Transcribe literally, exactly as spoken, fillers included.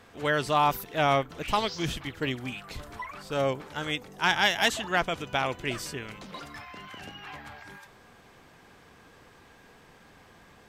wears off, uh, Atomic Boost should be pretty weak. So, I mean, I, I, I should wrap up the battle pretty soon.